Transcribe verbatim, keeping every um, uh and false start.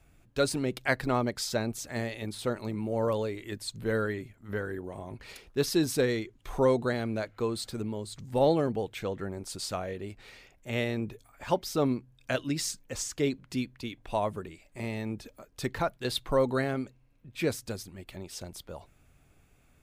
doesn't make economic sense, and, and certainly morally it's very, very wrong. This is a program that goes to the most vulnerable children in society and helps them at least escape deep, deep poverty. And to cut this program just doesn't make any sense, Bill.